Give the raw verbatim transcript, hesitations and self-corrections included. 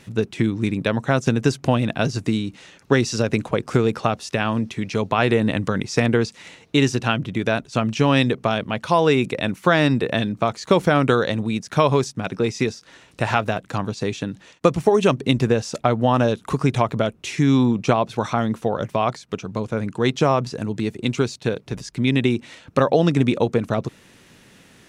the two leading Democrats. And at this point, as the race is, I think, quite clearly collapsed down to Joe Biden and Bernie Sanders, it is a time to do that. So I'm joined by my colleague and friend and Vox co-founder and Weeds co-host, Matt Yglesias, to have that conversation. But before we jump into this, I want to quickly talk about two jobs we're hiring for at Vox, which are both, I think, great jobs and will be of interest to, to this community, but are only going to be open for applications.